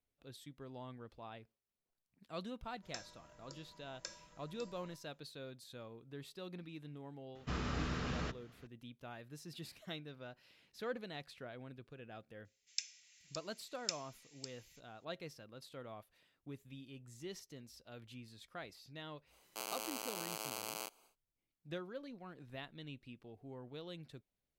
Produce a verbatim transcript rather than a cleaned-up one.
a super long reply, I'll do a podcast on it. I'll just, uh, I'll do a bonus episode, so there's still going to be the normal upload for the deep dive. This is just kind of a, sort of an extra. I wanted to put it out there. But let's start off with, uh, like I said, let's start off with the existence of Jesus Christ. Now, up until recently, there really weren't that many people who are willing to